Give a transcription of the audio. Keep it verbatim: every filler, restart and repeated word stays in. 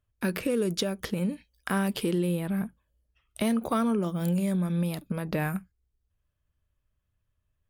Akelo Jacklin a ki lira en kwano lok angea mamit mada.